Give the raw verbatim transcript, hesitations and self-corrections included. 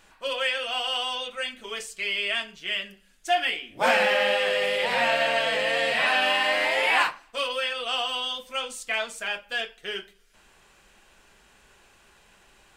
We'll all drink whiskey and gin to me. Way, hey, hey, hey. We'll all throw scouse at the cook.